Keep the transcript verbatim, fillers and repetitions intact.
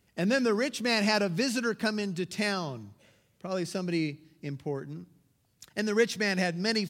And then the rich man had a visitor come into town, probably somebody important. And the rich man had many